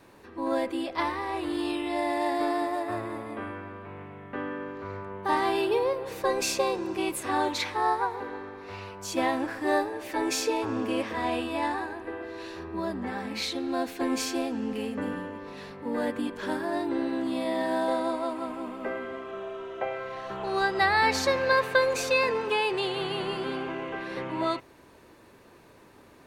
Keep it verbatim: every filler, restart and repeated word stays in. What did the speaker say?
我的爱人，白云奉献给草场，江河奉献给海洋，我拿什么奉献给你，我的朋友？我拿什么奉献给你？我